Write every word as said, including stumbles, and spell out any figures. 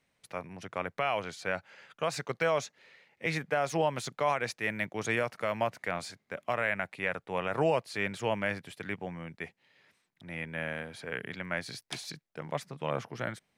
musikaalipääosissa. Ja klassikkoteos esitetään Suomessa kahdesti ennen kuin se jatkaa matkansa sitten areenakiertueelle Ruotsiin. Suomen esitysten lipunmyynti, niin se ilmeisesti sitten vasta tuolla joskus ensi